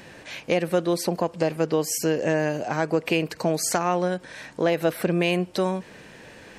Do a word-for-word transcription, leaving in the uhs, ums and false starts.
Erva doce, um copo de erva doce, uh, água quente com sal, leva fermento.